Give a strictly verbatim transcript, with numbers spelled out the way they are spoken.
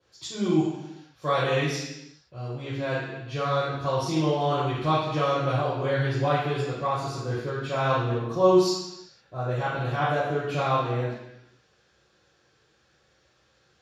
two Fridays. Uh, we've had John Colosimo on, and we've talked to John about how, where his wife is in the process of their third child, and they were close. Uh, they happen to have that third child, and